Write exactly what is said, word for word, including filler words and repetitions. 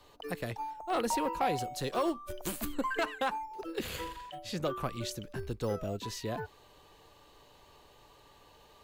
Okay. Oh, let's see what Kai's up to. Oh! She's not quite used to the doorbell just yet.